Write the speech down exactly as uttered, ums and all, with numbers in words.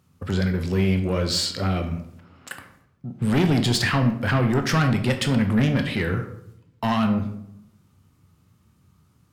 Representative Lee, was um, really just how, how you're trying to get to an agreement here on